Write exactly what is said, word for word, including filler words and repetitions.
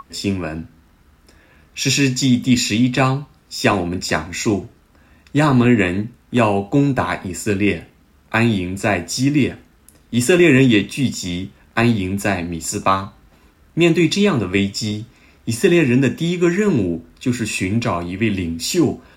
经文。士师记第十一章向我们讲述亚捫人要攻打以色列，安营在基列，以色列人也聚集安营在米斯巴。面对这样的危机，以色列人的第一个任务就是寻找一位领袖